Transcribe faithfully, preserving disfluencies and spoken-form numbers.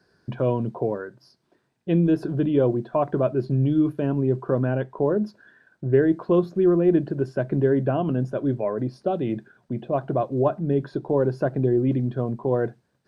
tone chords. In this video, we talked about this new family of chromatic chords, very closely related to the secondary dominants that we've already studied. We talked about what makes a chord a secondary leading tone chord,